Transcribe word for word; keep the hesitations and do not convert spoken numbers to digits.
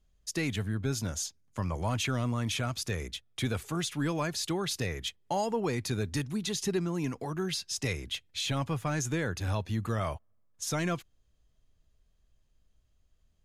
stage of your business. From the launch your online shop stage, to the first real-life store stage, all the way to the did we just hit a million orders stage, Shopify's there to help you grow. Sign up.